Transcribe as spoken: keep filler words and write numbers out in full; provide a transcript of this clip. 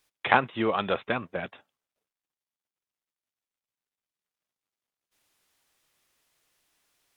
Can't you understand that?